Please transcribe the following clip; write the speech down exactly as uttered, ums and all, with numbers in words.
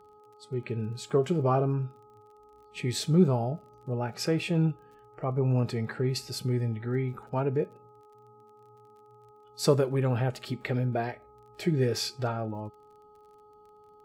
So we can scroll to the bottom, choose Smooth All, Relaxation. Probably want to increase the smoothing degree quite a bit so that we don't have to keep coming back to this dialog.